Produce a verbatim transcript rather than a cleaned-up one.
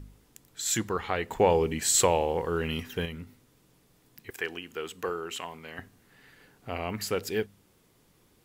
super high quality saw or anything if they leave those burrs on there. Um, so that's it